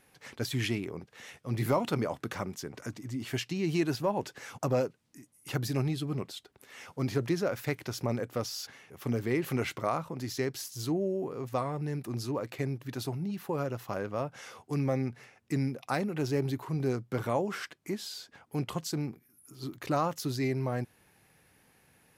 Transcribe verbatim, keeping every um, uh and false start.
das Sujet und, und die Wörter mir auch bekannt sind. Also ich verstehe jedes Wort, aber ich habe sie noch nie so benutzt. Und ich glaube, dieser Effekt, dass man etwas von der Welt, von der Sprache und sich selbst so wahrnimmt und so erkennt, wie das noch nie vorher der Fall war und man in ein oder derselben Sekunde berauscht ist und trotzdem klar zu sehen meint,